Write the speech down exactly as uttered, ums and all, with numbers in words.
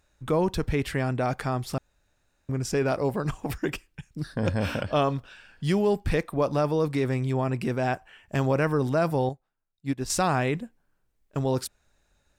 go to patreon.com slash, I'm going to say that over and over again. um, you will pick what level of giving you want to give at, and whatever level you decide, and we'll explain